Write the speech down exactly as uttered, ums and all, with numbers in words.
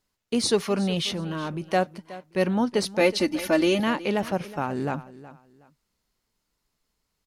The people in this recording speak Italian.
Esso fornisce un habitat per molte specie di falena e la farfalla.